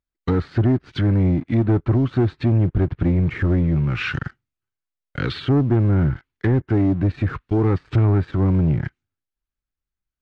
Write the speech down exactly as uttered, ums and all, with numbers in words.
Посредственный и до трусости непредприимчивый юноша. Особенно это и до сих пор осталось во мне.